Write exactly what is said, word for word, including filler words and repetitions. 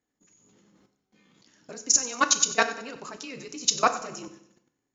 расписание матчей чемпионата мира по хоккею две тысячи двадцать один